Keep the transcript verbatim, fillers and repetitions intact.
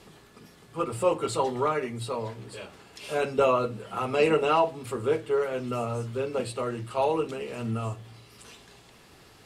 put a focus on writing songs. Yeah. And uh, I made an album for Victor, and uh, then they started calling me, and uh,